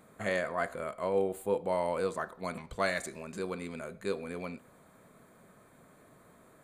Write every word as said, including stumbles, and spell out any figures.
I had like a old football. It was like one of them plastic ones. It wasn't even a good one. It wasn't